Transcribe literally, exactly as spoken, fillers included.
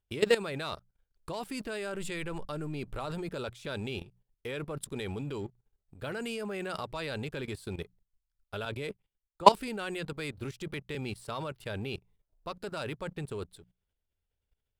ఏదేమైనా, కాఫీ తయారు చేయడం అను మీ ప్రాథమిక లక్ష్యాన్ని ఏర్పరచుకునే ముందు గణనీయమైన అపాయాన్ని కలిగిస్తుంది, అలాగే కాఫీ నాణ్యతపై దృష్టి పెట్టే మీ సామర్థ్యాన్ని పక్కదారి పట్టించవచ్చు.